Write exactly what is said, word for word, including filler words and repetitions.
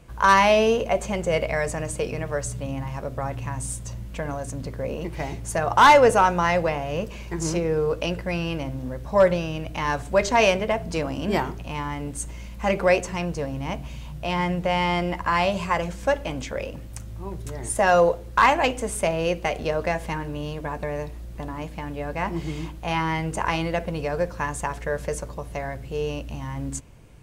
I attended Arizona State University, and I have a broadcast journalism degree. Okay. So I was on my way mm-hmm. to anchoring and reporting, of which I ended up doing, yeah. and had a great time doing it. And then I had a foot injury. Oh, dear. So I like to say that yoga found me rather than I found yoga. Mm-hmm. And I ended up in a yoga class after physical therapy, and